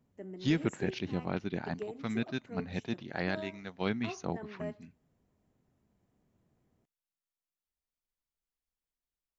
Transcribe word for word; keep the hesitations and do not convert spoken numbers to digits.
Hier wird fälschlicherweise der Eindruck vermittelt, man hätte die eierlegende Wollmilchsau gefunden.